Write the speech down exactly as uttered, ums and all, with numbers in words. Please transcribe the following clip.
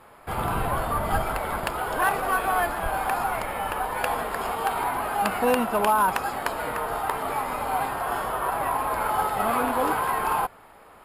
I'm planning to last.